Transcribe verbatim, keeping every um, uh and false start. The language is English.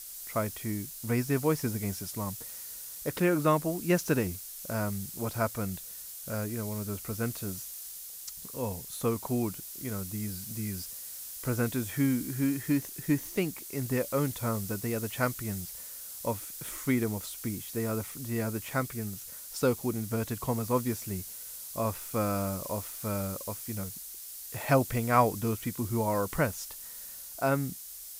try to raise their voices against Islam. A clear example, yesterday, um, what happened, uh, you know, one of those presenters, or so-called, you know, these these presenters who, who, who, who think in their own terms that they are the champions of freedom of speech. They are the, they are the champions, so-called inverted commas, obviously, of, uh, of, uh, of, you know, helping out those people who are oppressed. Um,